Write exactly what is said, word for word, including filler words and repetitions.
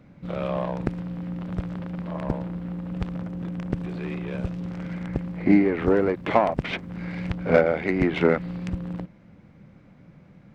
Um, um, is he? Uh... He is really tops. Uh, he's. Uh,